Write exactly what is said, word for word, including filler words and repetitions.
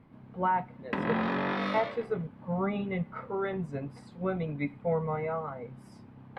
blackness with patches of green and crimson swimming before my eyes.